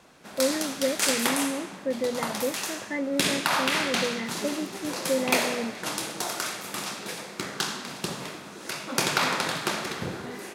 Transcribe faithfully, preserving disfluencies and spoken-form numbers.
On y est le ministre de la décentralisation et de la politique de la ville.